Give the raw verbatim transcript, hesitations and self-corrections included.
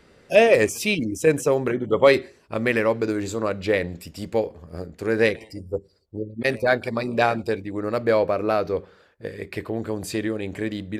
Eh sì, senza ombra di dubbio. Poi a me le robe dove ci sono agenti, tipo eh, True Detective, mi viene in mente anche Mindhunter di cui non abbiamo parlato, eh, che comunque è un serione incredibile.